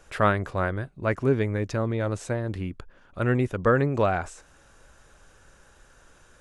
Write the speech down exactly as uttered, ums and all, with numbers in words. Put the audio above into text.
Trying climate, like living, they tell me, on a sand heap, underneath a burning glass.